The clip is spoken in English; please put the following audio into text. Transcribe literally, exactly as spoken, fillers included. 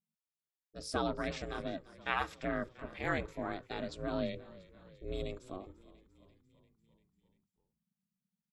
the celebration of it after preparing for it that is really meaningful.